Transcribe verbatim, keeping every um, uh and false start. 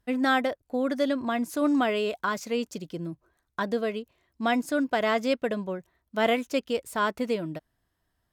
തമിഴ്‌നാട് കൂടുതലും മൺസൂൺ മഴയെ ആശ്രയിച്ചിരിക്കുന്നു, അതുവഴി മൺസൂൺ പരാജയപ്പെടുമ്പോൾ വരൾച്ചയ്ക്ക് സാധ്യതയുണ്ട്.